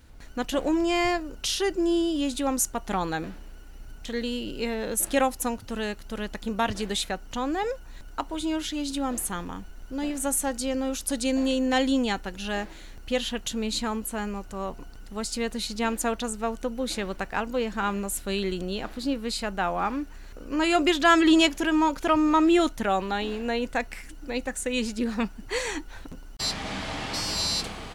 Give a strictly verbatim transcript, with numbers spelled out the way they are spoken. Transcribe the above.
Znaczy u mnie trzy dni jeździłam z patronem, czyli z kierowcą, który, który takim bardziej doświadczonym, a później już jeździłam sama. No i w zasadzie no już codziennie inna linia, także pierwsze trzy miesiące, no to właściwie to siedziałam cały czas w autobusie, bo tak albo jechałam na swojej linii, a później wysiadałam, no i objeżdżałam linię, który mo, którą mam jutro, no i, no i tak, no i tak sobie jeździłam.